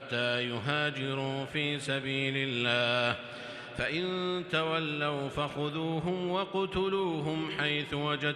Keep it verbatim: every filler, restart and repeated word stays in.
حتى يهاجروا في سبيل الله فإن تولوا فخذوهم وقتلوهم حيث وجدتموهم